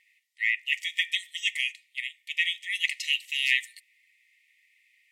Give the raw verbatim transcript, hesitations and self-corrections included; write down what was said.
Right? Like, they're, they're really good, you know, but they don't, they're not like a top five or